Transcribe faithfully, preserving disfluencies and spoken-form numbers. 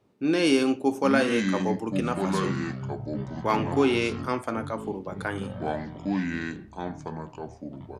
Ne ye nko fola ye ka bɔ Burkina Faso. Wa nko ye an fana ka foroba kan ye. Wa nko ye an fana ka foroba